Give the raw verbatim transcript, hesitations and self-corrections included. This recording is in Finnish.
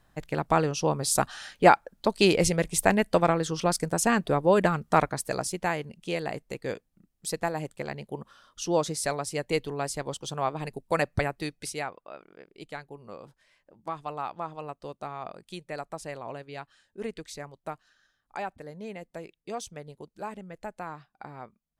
hetkellä paljon Suomessa. Ja toki esimerkiksi tämä nettovarallisuuslaskentasääntöä voidaan tarkastella. Sitä en kiellä, etteikö se tällä hetkellä niin kuin suosi sellaisia tietynlaisia, voisiko sanoa vähän niin kuin konepajatyyppisiä ikään kuin vahvalla, vahvalla tuota, kiinteällä taseella olevia yrityksiä, mutta ajattelen niin, että jos me niin kuin lähdemme tätä ää,